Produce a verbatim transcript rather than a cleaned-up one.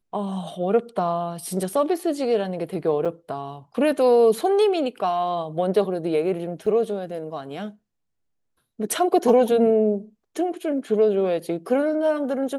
아, 어렵다. 진짜 서비스직이라는 게 되게 어렵다. 그래도 손님이니까 먼저 그래도 얘기를 좀 들어줘야 되는 거 아니야? 뭐 참고 어, 들어준, 참고 좀 들어줘야지. 그런 사람들은 좀